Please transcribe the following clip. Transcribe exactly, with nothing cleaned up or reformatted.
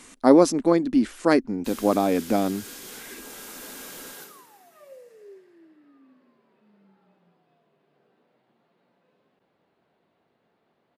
I wasn't going to be frightened at what I had done.